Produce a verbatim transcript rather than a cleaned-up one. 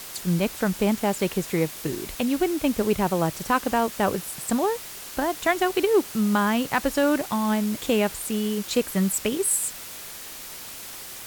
It's from Nick from Fantastic History of Food. And you wouldn't think that we'd have a lot to talk about that was similar, but turns out we do. My episode on K F C Chicks in Space